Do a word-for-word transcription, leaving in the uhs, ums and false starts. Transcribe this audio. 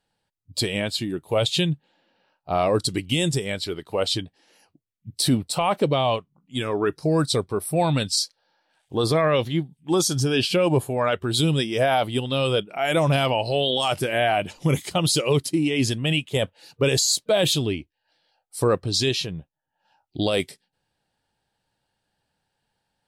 to answer your question, uh, or to begin to answer the question, to talk about, you know, reports or performance. Lazaro, if you listened to this show before, and I presume that you have, you'll know that I don't have a whole lot to add when it comes to O T As and minicamp, but especially for a position like